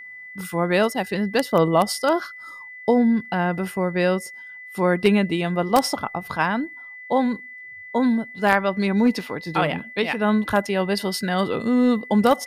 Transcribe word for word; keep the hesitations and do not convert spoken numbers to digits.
bijvoorbeeld, hij vindt het best wel lastig om uh, bijvoorbeeld voor dingen die hem wat lastiger afgaan, om, om daar wat meer moeite voor te doen. Oh ja, Weet ja. je, dan gaat hij al best wel snel zo, uh, omdat